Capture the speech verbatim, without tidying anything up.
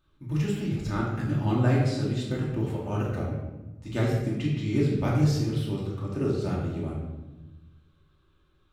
بہٕ چھس نہٕ یژھان امہ آن لاین سروسہِ پیٹھ تحفہٕ آرڈر کرن تکیاز تم چھ چیز بدلہ سیر سوزنہٕ خٲطرٕ زاننہٕ یوان۔